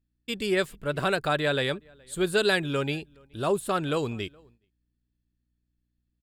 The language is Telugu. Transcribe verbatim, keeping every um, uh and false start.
ఐటిటిఎఫ్ ప్రధాన కార్యాలయం స్విట్జర్లాండ్లోని లౌసాన్లో ఉంది.